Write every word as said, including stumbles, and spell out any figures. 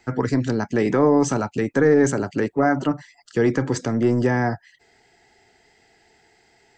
por ejemplo, en la Play dos, a la Play tres, a la Play cuatro, y ahorita pues también ya